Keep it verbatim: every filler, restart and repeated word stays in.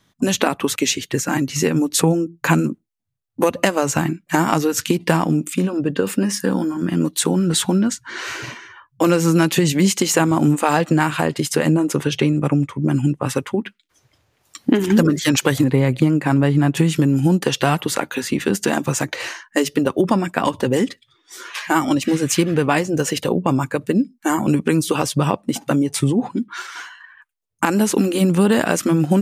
eine Statusgeschichte sein. Diese Emotion kann whatever sein. Ja, also es geht da um viel um Bedürfnisse und um Emotionen des Hundes. Und es ist natürlich wichtig, sagen wir, um Verhalten nachhaltig zu ändern, zu verstehen, warum tut mein Hund, was er tut. Mhm. Damit ich entsprechend reagieren kann, weil ich natürlich mit einem Hund, der statusaggressiv ist, der einfach sagt, ich bin der Obermacker auf der Welt, ja, und ich muss jetzt jedem beweisen, dass ich der Obermacker bin, ja, und übrigens, du hast überhaupt nicht bei mir zu suchen, anders umgehen würde, als mit einem Hund,